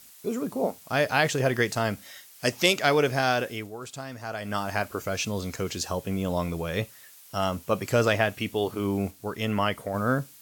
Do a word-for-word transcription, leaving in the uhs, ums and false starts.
it was really cool. I, I actually had a great time. I think I would have had a worse time had I not had professionals and coaches helping me along the way. Um, but because I had people who were in my corner